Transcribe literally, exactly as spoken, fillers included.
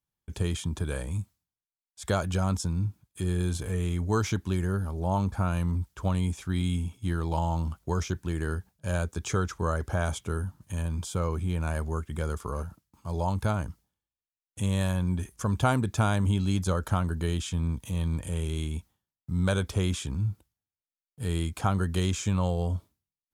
meditation today. Scott Johnson is a worship leader, a long-time, twenty-three-year-long worship leader at the church where I pastor, and so he and I have worked together for a, a long time. And from time to time, he leads our congregation in a meditation, a congregational